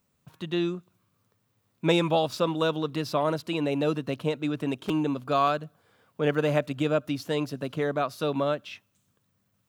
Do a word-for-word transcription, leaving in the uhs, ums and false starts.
have to do may involve some level of dishonesty, and they know that they can't be within the kingdom of God whenever they have to give up these things that they care about so much.